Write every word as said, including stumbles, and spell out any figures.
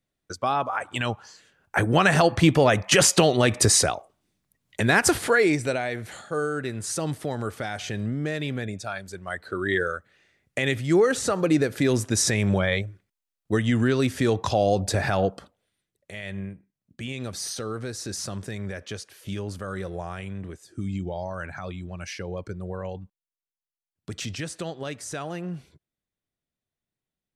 Bob, I, you know, I want to help people. I just don't like to sell. And that's a phrase that I've heard in some form or fashion many, many times in my career. And if you're somebody that feels the same way, where you really feel called to help and being of service is something that just feels very aligned with who you are and how you want to show up in the world, but you just don't like selling,